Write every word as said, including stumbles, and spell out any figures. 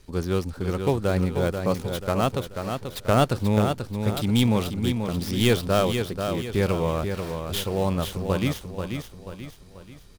звездных игроков, да, они играют в классных чемпионатах. В чемпионатах, ну, какими, может быть, там, Зиеш, да, вот такие первого эшелона футболист.